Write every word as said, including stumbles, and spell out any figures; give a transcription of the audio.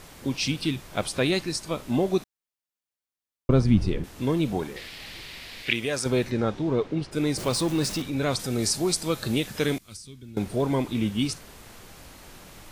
учитель, обстоятельства могут развитие, но не более. Привязывает ли натура умственные способности и нравственные свойства к некоторым особенным формам или действиям?